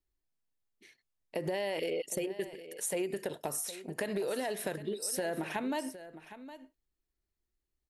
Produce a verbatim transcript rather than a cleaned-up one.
ده سيدة سيدة القصر، وكان بيقولها الفردوس محمد.